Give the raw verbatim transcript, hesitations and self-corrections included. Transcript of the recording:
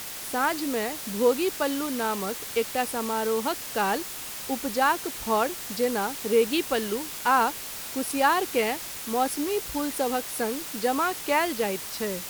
साँझमे भोगी पल्लू नामक एकटा समारोहक काल उपजाक फड़ जेना रेगी पल्लू आ कुसियारकेँ मौसमी फूलसभक सङ्ग जमा कयल जाइत छै।